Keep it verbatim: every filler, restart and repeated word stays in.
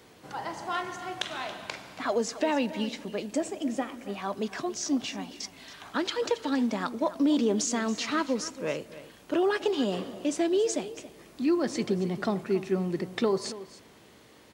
Right, that's fine, let's take a break. That was very beautiful, but it doesn't exactly help me concentrate. I'm trying to find out what medium sound travels through, but all I can hear is their music. You were sitting in a concrete room with a closed...